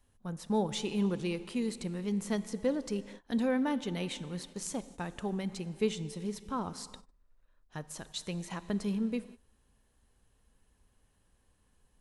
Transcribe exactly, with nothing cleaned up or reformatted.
Once more she inwardly accused him of insensibility, and her imagination was beset by tormenting visions of his past. Had such things happened to him before?